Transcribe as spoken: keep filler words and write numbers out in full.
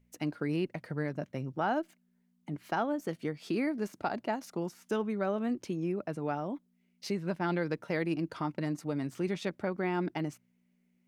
and create a career that they love. And fellas, if you're here, this podcast will still be relevant to you as well. She's the founder of the Clarity and Confidence Women's Leadership Program and is